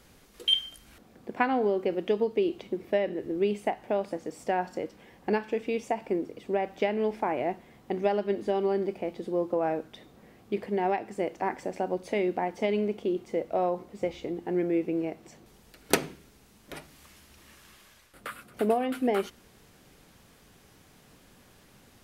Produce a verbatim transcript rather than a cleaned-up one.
The panel will give a double beep to confirm that the reset process has started, and after a few seconds its red general fire and relevant zonal indicators will go out. You can now exit access level two by turning the key to O position and removing it. For more information